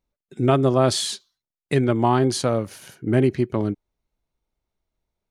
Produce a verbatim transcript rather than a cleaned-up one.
nonetheless, in the minds of many people in